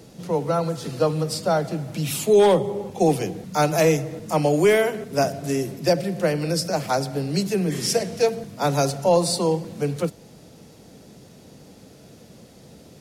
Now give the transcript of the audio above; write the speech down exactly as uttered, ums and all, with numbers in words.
program which the government started before COVID. And I am aware that the Deputy Prime Minister has been meeting with the sector and has also been